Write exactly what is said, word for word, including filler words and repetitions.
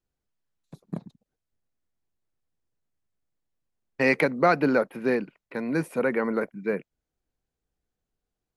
هي كانت بعد الاعتزال، كان لسه راجع من الاعتزال.